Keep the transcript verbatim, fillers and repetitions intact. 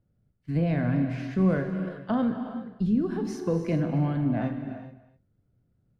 There, I'm sure. Um, you have spoken on uh,